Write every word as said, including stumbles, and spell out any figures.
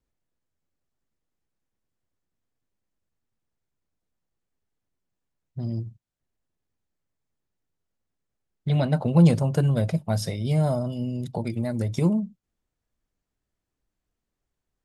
Ừ. Nhưng mà nó cũng có nhiều thông tin về các họa sĩ ờ, của Việt Nam đời trước.